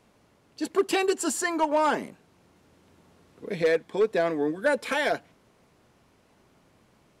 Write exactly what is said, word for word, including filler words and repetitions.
Just pretend it's a single line. Go ahead, pull it down. We're, we're going to tie a